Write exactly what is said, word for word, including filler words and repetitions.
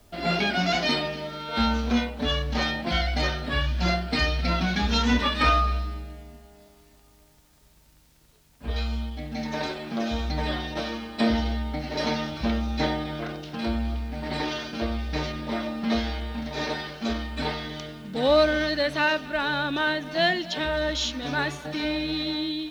برد صبرم از دل چشم مستی،